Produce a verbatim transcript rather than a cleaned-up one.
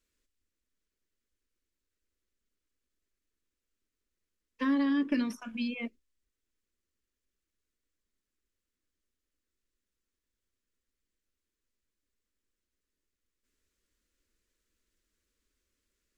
Caraca, eu não sabia.